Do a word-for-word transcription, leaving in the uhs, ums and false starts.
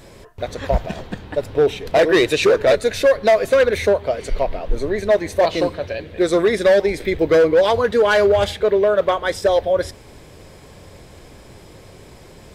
That's a cop-out. That's bullshit. I agree. It's a shortcut. It's a short. No, it's not even a shortcut. It's a cop-out. There's a reason all these fucking. Shortcut to anything. There's a reason all these people go and go. I want to do ayahuasca to learn about myself. I want to.